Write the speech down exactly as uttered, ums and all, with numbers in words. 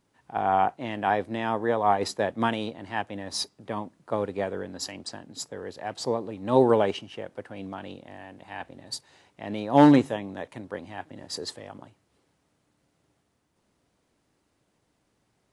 Uh, and I've now realized that money and happiness don't go together in the same sentence. There is absolutely no relationship between money and happiness. And the only thing that can bring happiness is family.